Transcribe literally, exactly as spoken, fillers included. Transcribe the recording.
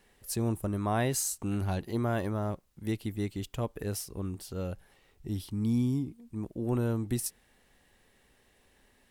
von den meisten halt immer, immer wirklich, wirklich top ist und äh, ich nie ohne ein bisschen